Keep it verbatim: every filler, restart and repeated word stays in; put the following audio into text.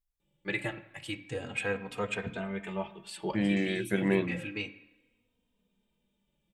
امريكان اكيد، انا مش عارف، ما اتفرجتش على كابتن امريكان لوحده، بس هو اكيد في ليه فيلم فيلمين. مية في المية.